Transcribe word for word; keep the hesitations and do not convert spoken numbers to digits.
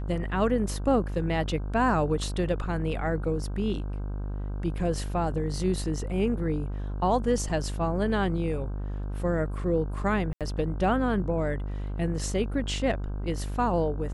Then out and spoke the magic bough which stood upon the Argo's beak. Because Father Zeus is angry, all this has fallen on you, for a cruel crime has been done on board, and the sacred ship is foul with